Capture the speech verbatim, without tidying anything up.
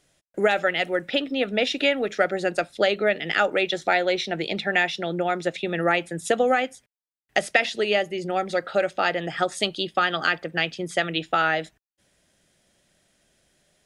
Reverend Edward Pinckney of Michigan, which represents a flagrant and outrageous violation of the international norms of human rights and civil rights, especially as these norms are codified in the Helsinki Final Act of nineteen seventy-five.